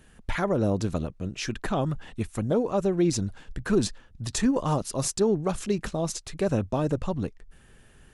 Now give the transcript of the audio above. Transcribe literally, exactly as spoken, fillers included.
Parallel development should come, if for no other reason, because the two arts are still roughly classed together by the public.